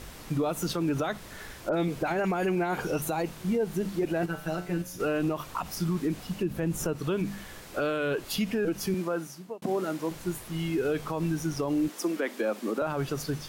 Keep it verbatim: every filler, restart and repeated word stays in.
Du hast es schon gesagt, ähm, deiner Meinung nach seid ihr, sind die Atlanta Falcons äh, noch absolut im Titelfenster drin. Äh, Titel bzw. Super Bowl, ansonsten ist die äh, kommende Saison zum Wegwerfen, oder? Habe ich das richtig